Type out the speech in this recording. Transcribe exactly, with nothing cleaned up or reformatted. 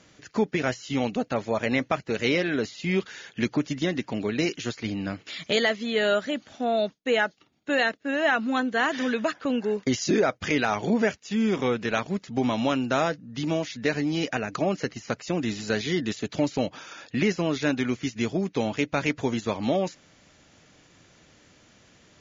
Cette coopération doit avoir un impact réel sur le quotidien des Congolais. Jocelyne. Et la vie euh, reprend peu à peu à peu à Mwanda, dans le Bas-Congo. Et ce, après la rouverture de la route Boma-Mwanda dimanche dernier, à la grande satisfaction des usagers de ce tronçon. Les engins de l'Office des routes ont réparé provisoirement